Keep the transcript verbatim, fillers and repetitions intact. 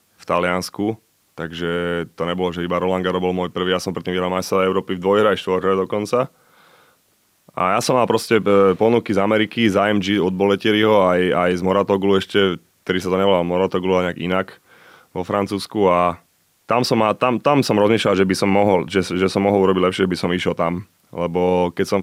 v Taliansku. Takže to nebolo, že iba Roland Garros bol môj prvý. Ja som predtým vyhral majstra Európy v dvojhre aj štvorhre dokonca. A ja som mal proste ponuky z Ameriky, z á em gé od Bollettieriho, aj, aj z Mouratoglou ešte, ktorý sa to nevolal Mouratoglou, ale nejak inak vo Francúzsku. A tam som, tam, tam som rozmýšľal, že by som mohol, že, že som mohol urobiť lepšie, by som išiel tam. Lebo keď som